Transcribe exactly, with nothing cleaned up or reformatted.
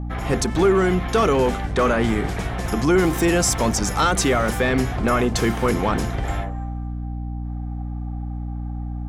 head to blue room dot org dot a u. The Blue Room Theatre sponsors R T R F M ninety-two point one.